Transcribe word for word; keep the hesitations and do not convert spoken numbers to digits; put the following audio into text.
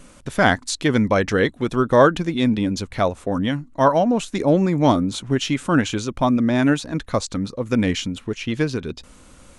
The facts given by Drake with regard to the Indians of California are almost the only ones which he furnishes upon the manners and customs of the nations which he visited.